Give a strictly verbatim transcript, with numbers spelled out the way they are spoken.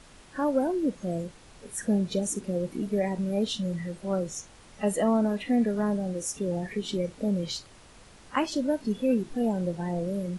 "How well you play!" exclaimed Jessica with eager admiration in her voice, as Eleanor turned around on the stool after she had finished. "I should love to hear you play on the violin."